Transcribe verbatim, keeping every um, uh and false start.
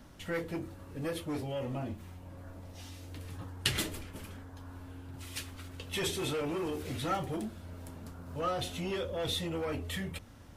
corrected, and that's worth a lot of money. Just as a little example, last year I sent away two